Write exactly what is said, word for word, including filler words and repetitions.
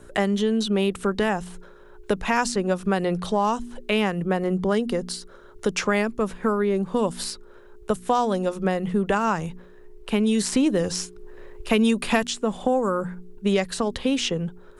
engines made for death, the passing of men in cloth and men in blankets, the tramp of hurrying hoofs, the falling of men who die. Can you see this? Can you catch the horror, the exultation,